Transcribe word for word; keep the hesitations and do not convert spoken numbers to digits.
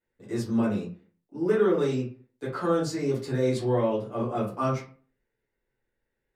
is money. Literally, the currency of today's world of, of entre-